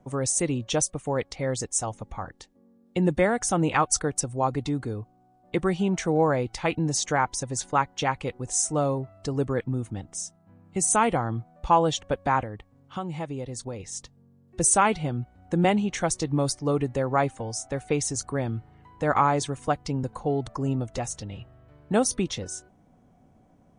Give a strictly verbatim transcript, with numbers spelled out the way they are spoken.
over a city just before it tears itself apart. In the barracks on the outskirts of Ouagadougou, Ibrahim Traoré tightened the straps of his flak jacket with slow, deliberate movements. His sidearm, polished but battered, hung heavy at his waist. Beside him, the men he trusted most loaded their rifles, their faces grim, their eyes reflecting the cold gleam of destiny. No speeches.